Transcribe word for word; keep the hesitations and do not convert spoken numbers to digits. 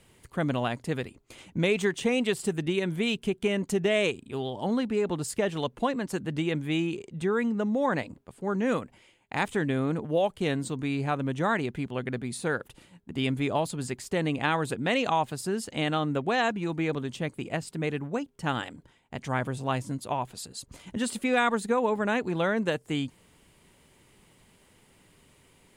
criminal activity. Major changes to the D M V kick in today. You'll only be able to schedule appointments at the D M V during the morning, before noon. Afternoon, walk-ins will be how the majority of people are going to be served. The D M V also is extending hours at many offices, and on the web, you'll be able to check the estimated wait time at driver's license offices. And just a few hours ago, overnight, we learned that the